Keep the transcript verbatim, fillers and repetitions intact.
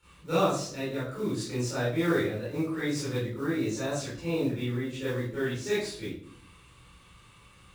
Thus, at Yakutsk in Siberia, the increase of a degree is ascertained to be reached every thirty-six feet.